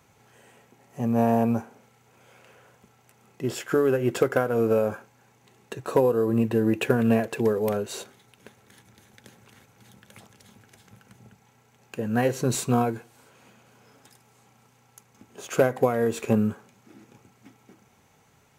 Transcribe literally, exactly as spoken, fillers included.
And then the screw that you took out of the decoder, we need to return that to where it was. Okay, nice and snug. These track wires can